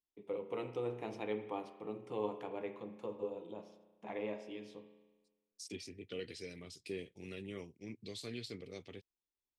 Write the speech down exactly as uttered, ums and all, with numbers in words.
pero pronto descansaré en paz, pronto acabaré con todas las tareas y eso. Sí, sí, sí, claro que sí. Además que un año, un- dos años en verdad parece.